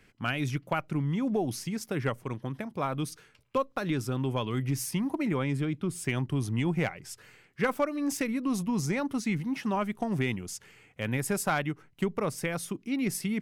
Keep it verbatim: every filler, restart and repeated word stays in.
Mais de quatro mil bolsistas já foram contemplados, totalizando o valor de cinco milhões e oitocentos mil reais. Já foram inseridos duzentos e vinte e nove convênios. É necessário que o processo inicie